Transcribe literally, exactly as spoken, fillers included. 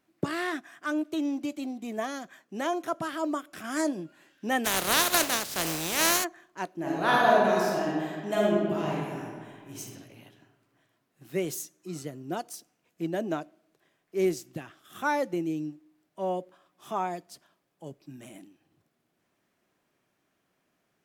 pa ang tindi-tindi na ng kapahamakan na nararanasan niya at nararanasan ng bayang Israel. This is a nut, in a nut, is the hardening of hearts of men.